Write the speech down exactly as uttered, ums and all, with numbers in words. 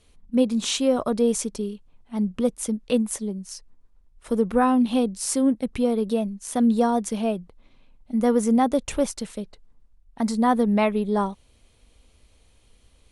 made in sheer audacity and blithesome insolence, for the brown head soon appeared again some yards ahead, and there was another twist of it, and another merry laugh.